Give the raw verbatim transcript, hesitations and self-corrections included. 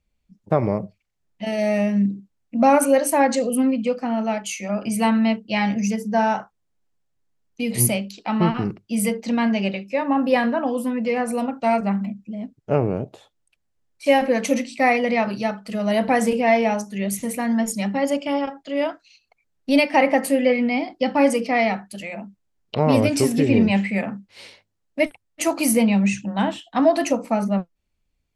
Tamam. Ee, Bazıları sadece uzun video kanalı açıyor. İzlenme yani ücreti daha yüksek Hı ama hı. izlettirmen de gerekiyor. Ama bir yandan o uzun videoyu hazırlamak daha zahmetli. Evet. Şey yapıyor, çocuk hikayeleri yap- yaptırıyorlar. Yapay zekaya yazdırıyor. Seslenmesini yapay zekaya yaptırıyor. Yine karikatürlerini yapay zekaya yaptırıyor. Aa, Bildiğin çok çizgi film ilginç. yapıyor. Ve çok izleniyormuş bunlar. Ama o da çok fazla.